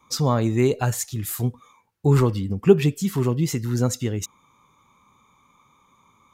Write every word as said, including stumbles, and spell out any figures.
sont arrivés à ce qu'ils font aujourd'hui. Donc l'objectif aujourd'hui, c'est de vous inspirer.